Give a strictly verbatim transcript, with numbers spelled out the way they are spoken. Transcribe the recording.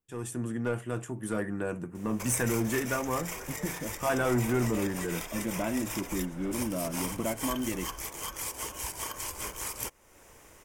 Çalıştığımız günler falan çok güzel günlerdi. Bundan bir sene önceydi ama hala özlüyorum ben o günleri. Aga ben de çok özlüyorum da ya bırakmam gerek.